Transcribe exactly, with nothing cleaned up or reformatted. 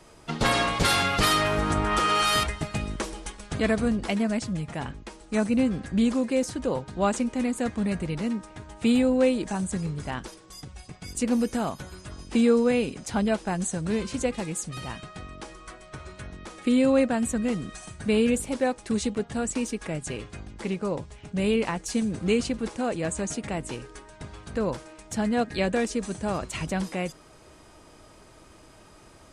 여러분 안녕하십니까? 여기는 미국의 수도 워싱턴에서 보내드리는 브이오에이 방송입니다. 지금부터 브이오에이 저녁 방송을 시작하겠습니다. 브이오에이 방송은 매일 새벽 두 시부터 세 시까지, 그리고 매일 아침 네 시부터 여섯 시까지, 또 저녁 여덟 시부터 자정까지